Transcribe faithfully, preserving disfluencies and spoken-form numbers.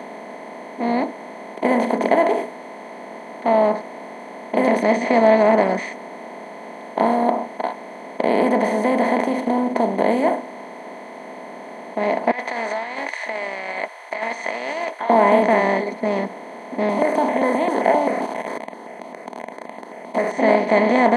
ايه ده انت كنت ادبي؟ اه ايه ده بس نقصت فيها درجة واحدة بس. اه ايه ده بس ازاي دخلتي فنون تطبيقية؟ art and design في ام اس ايه اه عادي الاتنين. ايه طب لذيذ اوي بس كان ليها